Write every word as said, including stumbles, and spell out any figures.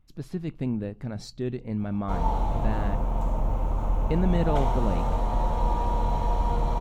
specific thing that kind of stood in my mind, that in the middle of the lake,